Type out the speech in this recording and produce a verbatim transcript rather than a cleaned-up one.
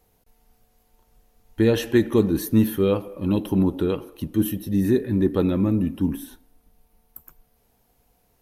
PHP-Code-Sniffer, un autre moteur, qui peut s'utiliser indépendamment du tools.